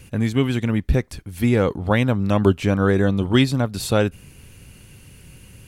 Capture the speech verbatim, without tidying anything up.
And these movies are going to be picked via random number generator. And the reason I've decided